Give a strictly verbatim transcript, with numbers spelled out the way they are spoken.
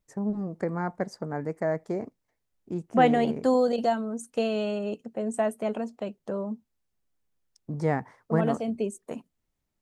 Eso es un tema personal de cada quien y Bueno, y que tú, digamos, ¿qué, qué pensaste al respecto? ya, ¿Cómo lo bueno, sentiste?